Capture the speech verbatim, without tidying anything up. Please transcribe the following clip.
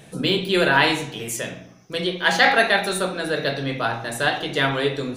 make your eyes glisten, म्हणजे अशा प्रकारचं स्वप्न जर का तुम्ही पाहत नसाल की ज्यामुळे तुम